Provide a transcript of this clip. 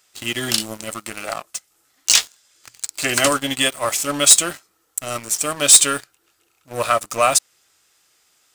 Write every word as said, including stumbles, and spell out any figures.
heater and you will never get it out. Okay, now we're going to get our thermistor. Um, the thermistor will have a glass